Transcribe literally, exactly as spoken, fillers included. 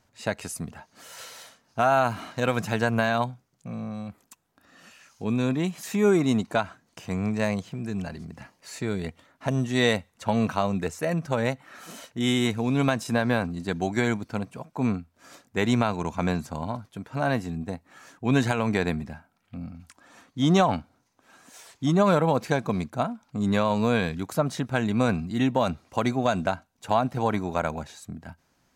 시작했습니다. 아, 여러분 잘 잤나요? 음, 오늘이 수요일이니까 굉장히 힘든 날입니다. 수요일. 한 주의 정가운데 센터에 이 오늘만 지나면 이제 목요일부터는 조금 내리막으로 가면서 좀 편안해지는데 오늘 잘 넘겨야 됩니다. 음, 인형. 인형 여러분 어떻게 할 겁니까? 인형을 육삼칠팔 님은 일 번 버리고 간다. 저한테 버리고 가라고 하셨습니다.